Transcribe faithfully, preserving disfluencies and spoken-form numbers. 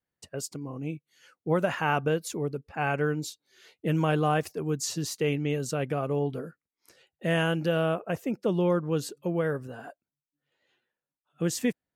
testimony or the habits or the patterns in my life that would sustain me as I got older. And uh, I think the Lord was aware of that. I was fifteen